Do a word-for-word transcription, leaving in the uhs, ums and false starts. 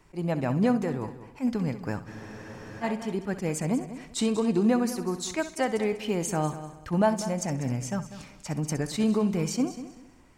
그러면 명령대로 행동했고요. 마이너리티 리포트에서는 주인공이 누명을 쓰고 추격자들을 피해서 도망치는 장면에서 자동차가 주인공 대신